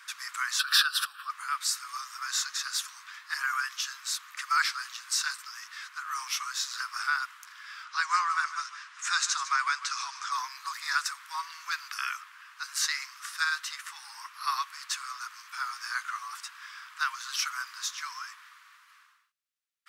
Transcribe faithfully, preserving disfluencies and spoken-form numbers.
to be very successful, perhaps one of the most successful aero engines, commercial engines certainly, that Rolls-Royce has ever had. I well remember the first time I went to Hong Kong, looking out of one window and seeing thirty-four R B two eleven powered aircraft. That was a tremendous joy.